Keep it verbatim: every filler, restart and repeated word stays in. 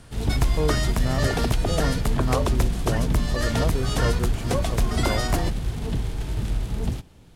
Suppose that now that the form cannot be the form of another by virtue of itself.